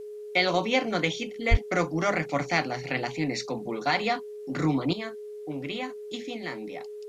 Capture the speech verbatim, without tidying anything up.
El gobierno de Hitler procuró reforzar las relaciones con Bulgaria, Rumanía, Hungría y Finlandia.